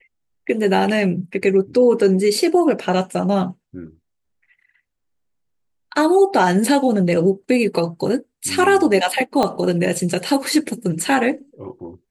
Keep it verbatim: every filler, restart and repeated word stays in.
근데 나는 그렇게 로또든지 십억을 받았잖아. 음, 아무것도 안 사고는 내가 못 베길 것 같거든? 차라도 음, 내가 살 것 같거든. 내가 진짜 타고 싶었던 차를. 어, 어.